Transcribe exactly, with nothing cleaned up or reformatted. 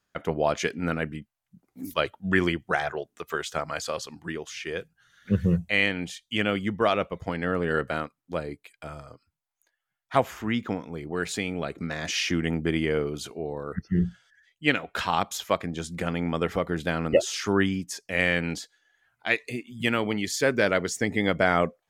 have to watch it, and then I'd be like really rattled the first time I saw some real shit. Mm-hmm. And, you know, you brought up a point earlier about like um, how frequently we're seeing like mass shooting videos or, mm-hmm. you know, cops fucking just gunning motherfuckers down in yep. the street. And I, you know, when you said that, I was thinking about